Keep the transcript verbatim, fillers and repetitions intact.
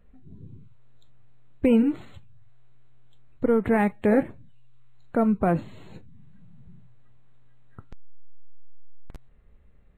pins, protractor, compass.